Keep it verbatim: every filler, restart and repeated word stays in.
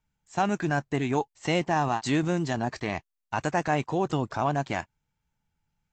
寒くなってるよ。セーターは十分じゃなくて、暖かいコートを買わなきゃ。